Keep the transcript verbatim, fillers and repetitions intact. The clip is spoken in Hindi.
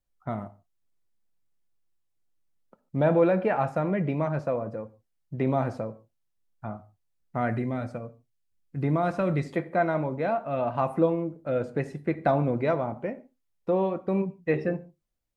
हाँ, मैं बोला कि आसाम में डिमा हसाओ आ जाओ। डिमा हसाओ। हाँ। हाँ, डिमा हसाओ। डिमा हसाओ डिस्ट्रिक्ट का नाम हो गया, अ, हाफलोंग स्पेसिफिक टाउन हो गया वहाँ पे। तो तुम स्टेशन